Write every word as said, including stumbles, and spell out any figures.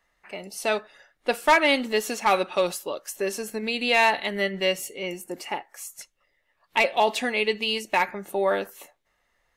And so the front end, this is how the post looks. This is the media, and then this is the text. I alternated these back and forth.